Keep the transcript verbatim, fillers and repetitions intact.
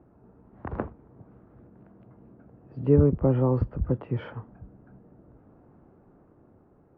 сделай пожалуйста потише